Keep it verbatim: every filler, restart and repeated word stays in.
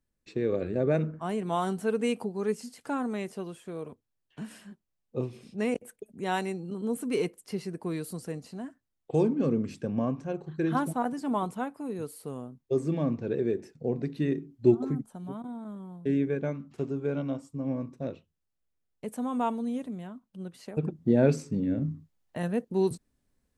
şey var. Ya ben Hayır, mantarı değil, kokoreçi çıkarmaya çalışıyorum. öf, Ne et, yani n- nasıl bir et çeşidi koyuyorsun sen içine? koymuyorum işte. Mantar kokoreç Ha, sadece mantar koyuyorsun. bazı mantarı, evet. Oradaki dokuyu, Ha, tamam. şeyi veren, tadı veren aslında mantar. E tamam, ben bunu yerim ya. Bunda bir şey yok. Tabii yersin ya. Evet, bu